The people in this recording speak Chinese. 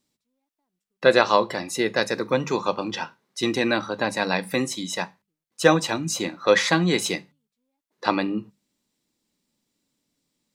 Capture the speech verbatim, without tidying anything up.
大家好，感谢大家的关注和捧场。今天呢，和大家来分析一下交强险和商业险，它们